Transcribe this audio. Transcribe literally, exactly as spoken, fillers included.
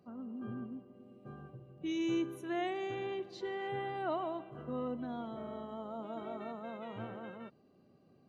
i cveće oko nas.